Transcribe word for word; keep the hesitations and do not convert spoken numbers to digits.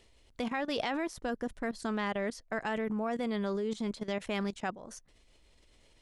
They hardly ever spoke of personal matters or uttered more than an allusion to their family troubles.